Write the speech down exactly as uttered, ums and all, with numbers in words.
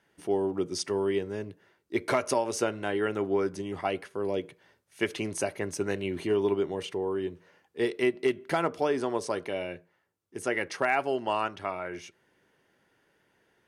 forward with the story, and then it cuts all of a sudden. Now you're in the woods and you hike for like fifteen seconds, and then you hear a little bit more story, and it it, it kind of plays almost like a it's like a travel montage.